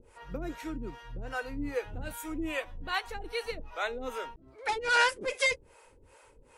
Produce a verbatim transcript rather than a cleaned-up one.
Ben Kürdüm. Ben Aleviyim. Ben Suniyim. Ben Çerkezim. Ben Lazım. Ben Lazım.